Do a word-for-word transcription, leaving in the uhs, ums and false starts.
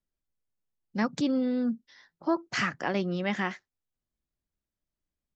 แล้วกินพวกผักอะไรอย่างงี้ไหมคะ